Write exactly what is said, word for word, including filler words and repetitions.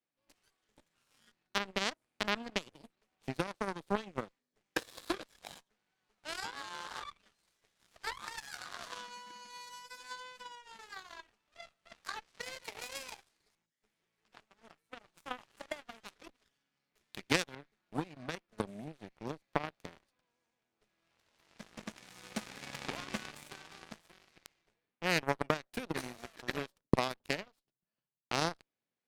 He's also the flavor. Together, we make the Music List Podcast. And welcome back to the Music List Podcast. I